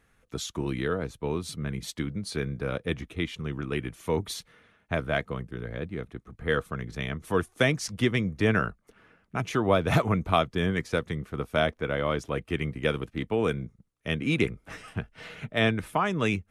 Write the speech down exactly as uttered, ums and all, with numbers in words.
the school year. I suppose many students and uh, educationally related folks have that going through their head. You have to prepare for an exam. For Thanksgiving dinner, not sure why that one popped in, excepting for the fact that I always like getting together with people and, and eating. And finally,